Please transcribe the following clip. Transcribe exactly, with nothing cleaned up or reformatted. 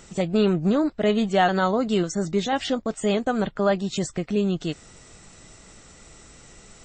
С одним днем, проведя аналогию со сбежавшим пациентом наркологической клиники.